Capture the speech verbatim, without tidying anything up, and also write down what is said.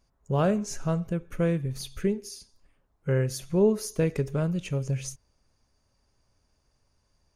Lions hunt their prey with sprints, whereas wolves take advantage of their stealth.